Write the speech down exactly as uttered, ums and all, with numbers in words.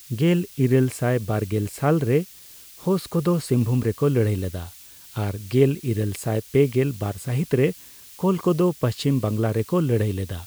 ᱜᱮᱞ ᱤᱨᱟᱹᱞ ᱥᱟᱭ ᱵᱟᱨᱜᱮᱞ ᱥᱟᱞ ᱨᱮ ᱦᱳᱥ ᱠᱚᱫᱚ ᱥᱤᱝᱵᱷᱩᱢ ᱨᱮᱠᱚ ᱞᱟᱹᱲᱦᱟᱹᱭ ᱞᱮᱫᱟ ᱟᱨ ᱜᱮᱞ ᱤᱨᱟᱹᱞ ᱥᱟᱭ ᱯᱮᱜᱮᱞ ᱵᱟᱨ ᱥᱟᱹᱦᱤᱛ ᱨᱮ ᱠᱳᱞ ᱠᱚᱫᱚ ᱯᱟᱹᱪᱷᱤᱢ ᱵᱟᱝᱞᱟ ᱨᱮᱠᱚ ᱞᱟᱹᱲᱦᱟᱹᱭ ᱞᱮᱫᱟ ᱾